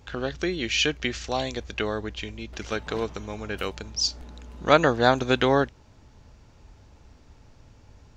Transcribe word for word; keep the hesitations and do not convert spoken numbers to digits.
correctly, you should be flying at the door, which you need to let go of the moment it opens. Run around the door.